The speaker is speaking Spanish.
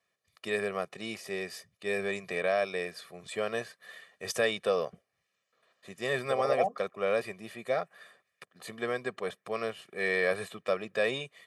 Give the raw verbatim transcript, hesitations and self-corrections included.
quieres ver matrices, quieres ver integrales, funciones, está ahí todo. Si tienes una buena cal- calculadora científica, simplemente pues pones, eh, haces tu tablita ahí